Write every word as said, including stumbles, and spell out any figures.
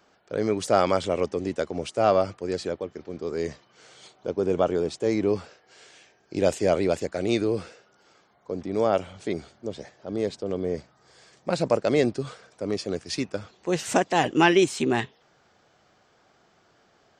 Pero a mí me gustaba más la rotondita como estaba, podías ir a cualquier punto de, de, del barrio de Esteiro, ir hacia arriba, hacia Canido, continuar, en fin, no sé, a mí esto no me... Más aparcamiento, también se necesita. Pues fatal, malísima.